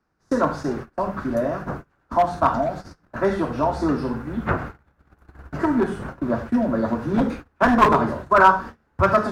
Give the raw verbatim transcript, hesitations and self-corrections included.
c'est lancé. Auriculaire, transparence, résurgence, et aujourd'hui, comme de sous couverture, on va y revenir, Rainbow Warriors. Voilà, présentation.